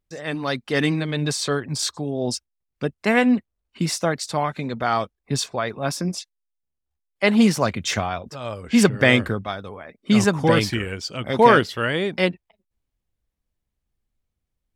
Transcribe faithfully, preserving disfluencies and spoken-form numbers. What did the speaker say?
and like getting them into certain schools. But then he starts talking about his flight lessons. And he's like a child. Oh, he's sure. a banker, by the way. He's oh, a banker. Of course he is. Of okay? course, right? And